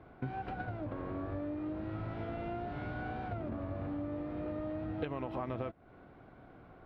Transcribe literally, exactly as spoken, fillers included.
Immer noch anderthalb.